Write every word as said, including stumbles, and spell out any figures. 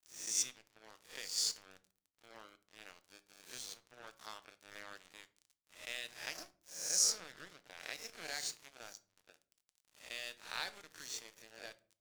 is even more fixed, or more, you know, this is more competent than they already do. And I don't necessarily agree with that. I think it would actually give us, and I would appreciate that